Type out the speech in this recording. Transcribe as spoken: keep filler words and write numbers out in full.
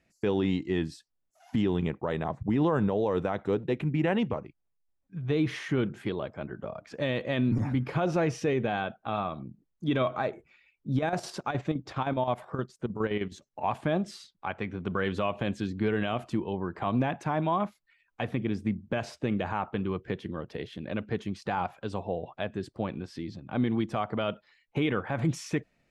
Philly is feeling it right now. If Wheeler and Nola are that good, they can beat anybody. They should feel like underdogs. And, and yeah. because I say that, um, you know, I yes, I think time off hurts the Braves offense. I think that the Braves offense is good enough to overcome that time off. I think it is the best thing to happen to a pitching rotation and a pitching staff as a whole at this point in the season. I mean, we talk about Hader having six